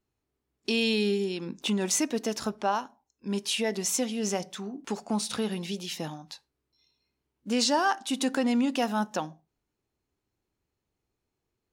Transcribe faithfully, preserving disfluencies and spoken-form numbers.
Et tu ne le sais peut-être pas, mais tu as de sérieux atouts pour construire une vie différente. Déjà, tu te connais mieux qu'à vingt ans.